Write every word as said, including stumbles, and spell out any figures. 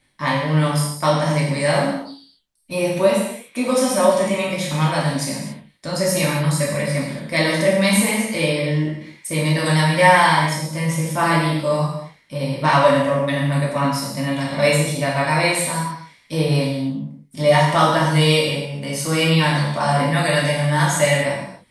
algunas pautas de cuidado. Y después, ¿qué cosas a vos te tienen que llamar la atención? Entonces, sí, no sé, por ejemplo, que a los tres meses el seguimiento con la mirada, el sostén cefálico, eh, va, bueno, por lo menos no que puedan sostener la cabeza y girar la cabeza. eh, Le das pautas de, de sueño a tus padres, ¿no? Que no tengan nada cerca.